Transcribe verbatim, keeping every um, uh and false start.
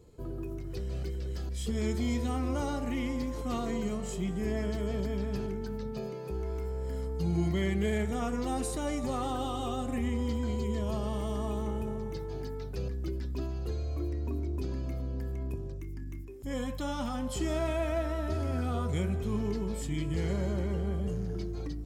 Seguida en la rija yo sigué, ume negar la saigarria. Eta hantxe agertu zinen,